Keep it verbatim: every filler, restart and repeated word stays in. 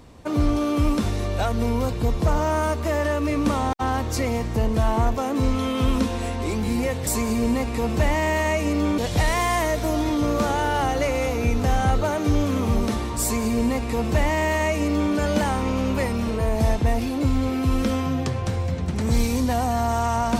අනුවක පාකරමි මා චේතනාවන් ඉංගියක් සිහිනක බෑයින්ද ඈදුන්නු ආලේ ඉනාවන් සිහිනක බෑයින්න ලං වෙන්න හැබැහින් වීනා